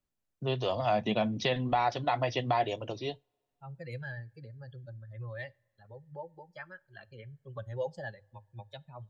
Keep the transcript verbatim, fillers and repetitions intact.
Tôi tưởng hả chỉ cần trên ba chấm năm hay trên ba điểm mà được chứ. Không, cái điểm mà cái điểm mà trung bình mà hệ mười ấy là bốn bốn bốn chấm á, là cái điểm trung bình hệ bốn sẽ là điểm một một chấm không.